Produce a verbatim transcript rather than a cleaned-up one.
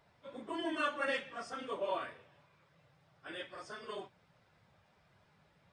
કુટુંબમાં પણ એક પ્રસંગ હોય અને પ્રસંગનો